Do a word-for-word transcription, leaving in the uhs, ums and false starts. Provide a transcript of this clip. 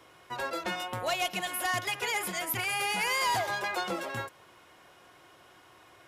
وياك نغزاد لك